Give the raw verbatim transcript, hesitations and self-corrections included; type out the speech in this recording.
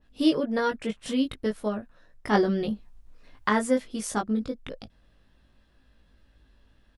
He would not retreat before calumny, as if he submitted to it.